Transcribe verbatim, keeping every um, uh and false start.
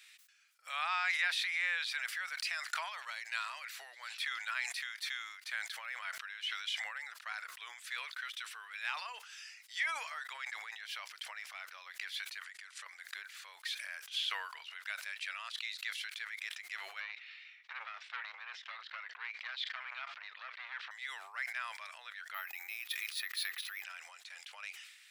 Uh, yes, he is. And if you're the tenth caller right now at four one two, nine two two, one oh two oh, my producer this morning, the Pratt and Bloomfield, Christopher Rinaldo, you are going to win yourself a twenty-five dollars gift certificate from the good folks at Sorgles. We've got that Janoski's gift certificate to give away in about thirty minutes. Doug's got a great guest coming up, and he'd love to hear from you right now about all of your gardening needs. eight six six, three nine one, one oh two oh.